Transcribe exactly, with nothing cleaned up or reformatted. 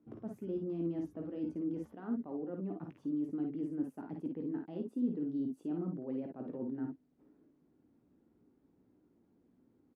последнее место в рейтинге стран по уровню оптимизма бизнеса. А теперь на эти и другие темы более подробно.